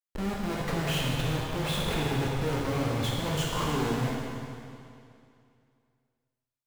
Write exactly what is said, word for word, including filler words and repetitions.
Not my person to have persecuted the poor brothers, most cruel.